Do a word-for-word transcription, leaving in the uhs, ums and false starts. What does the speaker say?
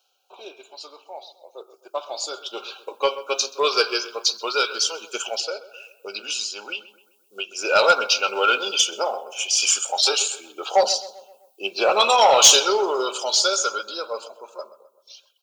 Il était français de France, en fait. Il n'était pas français. Parce que quand, quand, il pose la, quand il posait la question, il était français. Au début, je disais oui. Mais il disait, ah ouais, mais tu viens de Wallonie? Je disais, non, je, si je suis français, je suis de France. Et il disait, ah non, non, chez nous, français, ça veut dire francophone.